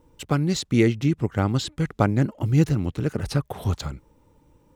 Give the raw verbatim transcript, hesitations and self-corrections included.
ژٕ پننس P H D programmes پیٹھ پننین امیدن متعلق رژھاہ کھوژان۔